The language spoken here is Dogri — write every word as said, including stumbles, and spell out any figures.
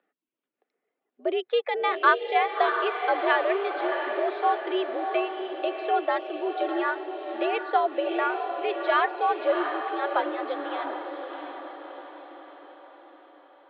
बरीकी कन्नै आखचै तां इस अभयारण्य च दो सौ त्रीह् बूह्टे, इक सौ दस बूचड़ियां, डेढ़ सौ बेलां ते चार सौ जड़ी बूटियां पाइयां जंदियां न।